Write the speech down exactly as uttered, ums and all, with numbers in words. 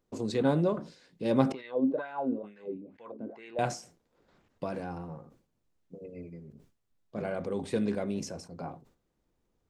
funcionando. Y además tiene otra donde importa telas para, eh, para la producción de camisas acá.